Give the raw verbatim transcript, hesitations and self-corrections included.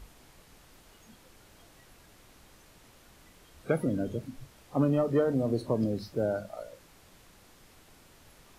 Definitely, no, definitely. I mean, the, the only obvious problem is that